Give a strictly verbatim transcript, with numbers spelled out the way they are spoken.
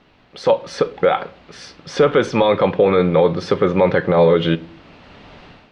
so, so, uh, surface mount component or the surface mount technology